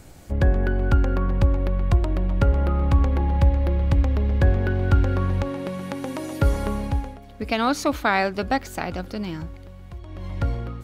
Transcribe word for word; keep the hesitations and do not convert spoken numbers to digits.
We can also file the back side of the nail.